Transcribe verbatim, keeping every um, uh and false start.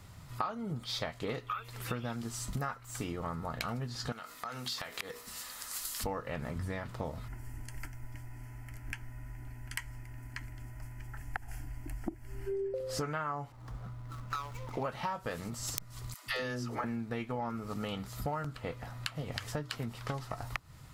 uncheck it for them to not see you online. I'm just going to uncheck it for an example. So now, what happens is when they go on to the main form page. Hey, I said change profile.